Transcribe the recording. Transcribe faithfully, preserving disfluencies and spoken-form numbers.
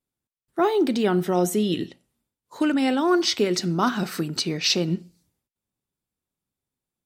Ryan go dtí an Bhrásaíl, chula mé a lán scéalta maithe faoin tír sin.